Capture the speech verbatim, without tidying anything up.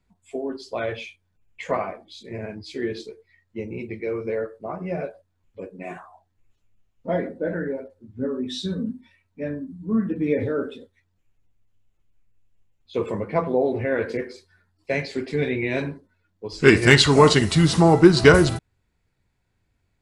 forward slash tribes. And seriously, you need to go there, not yet, but now. Right, better yet, very soon. And learn to be a heretic. So from a couple old heretics, thanks for tuning in. We'll see hey, thanks for watching Two Small Biz Guys.